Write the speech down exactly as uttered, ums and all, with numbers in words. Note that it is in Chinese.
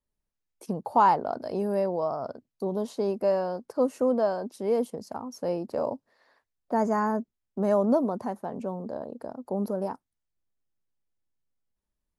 挺快乐的，因为我读的是一个特殊的职业学校，所以就大家没有那么太繁重的一个工作量。